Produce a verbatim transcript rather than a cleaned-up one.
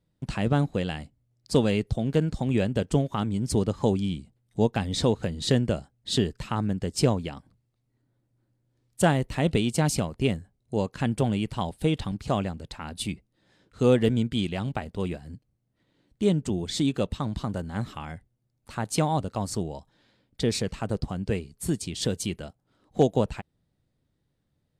台湾回来，作为同根同源的中华民族的后裔，我感受很深的是他们的教养。在台北一家小店，我看中了一套非常漂亮的茶具，合人民币两百多元。店主是一个胖胖的男孩，他骄傲地告诉我，这是他的团队自己设计的，获过台